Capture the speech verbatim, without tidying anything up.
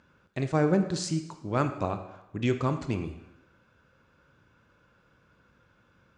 And if I went to seek Wampa, would you accompany me?